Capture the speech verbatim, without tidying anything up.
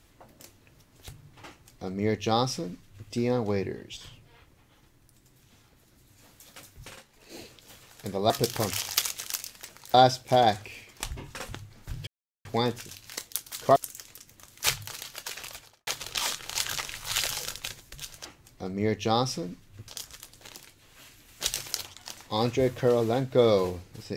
Amir Johnson, Dion Waiters. And the last punch. Last pack. twenty. Card. Amir Johnson. Andre Kirilenko.